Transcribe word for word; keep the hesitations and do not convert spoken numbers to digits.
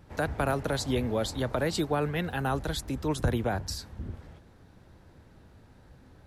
adaptat per altres llengües i apareix igualment en altres títols derivats.